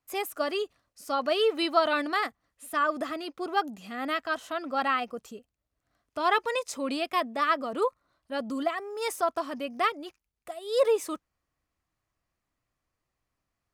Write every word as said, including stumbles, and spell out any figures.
विशेष गरी सबै विवरणमा सावधानीपूर्वक ध्यानाकर्षण गराएको थिएँ, तर पनि छोडिएका दागहरू र धुलाम्य सतह देख्दा निकै रिस उठ्।